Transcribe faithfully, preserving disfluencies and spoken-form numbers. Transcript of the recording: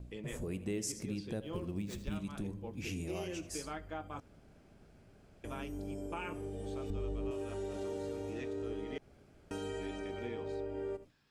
foi descrita pelo Espírito Geórgios.